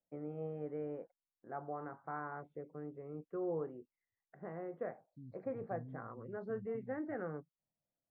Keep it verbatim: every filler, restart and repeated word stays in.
tenere la buona pace con i genitori, eh, cioè, Sì, e sì, che gli facciamo? Il totalmente, nostro dirigente totalmente. non,